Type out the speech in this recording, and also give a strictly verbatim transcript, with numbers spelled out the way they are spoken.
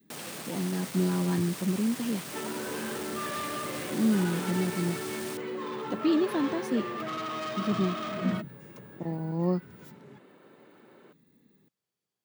dianggap melawan pemerintah ya? Mmm, bener bener. Tapi ini fantasi maksudnya? Oh.